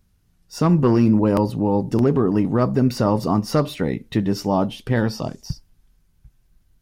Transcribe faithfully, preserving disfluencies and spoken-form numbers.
Some baleen whales will deliberately rub themselves on substrate to dislodge parasites.